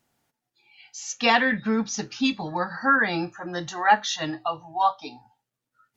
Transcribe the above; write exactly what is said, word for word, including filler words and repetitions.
Scattered groups of people were hurrying from the direction of walking.